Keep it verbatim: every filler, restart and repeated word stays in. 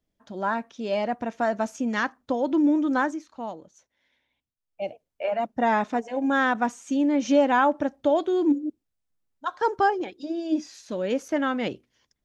lá que era para vacinar todo mundo nas escolas. Era, era para fazer uma vacina geral para todo mundo. Uma campanha. Isso, esse nome aí.